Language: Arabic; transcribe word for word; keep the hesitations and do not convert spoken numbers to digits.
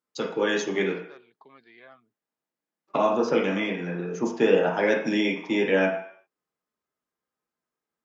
مسلسل كويس وكده. مسلسل كوميدي جامد. اه مسلسل جميل، شفت حاجات ليه كتير يعني.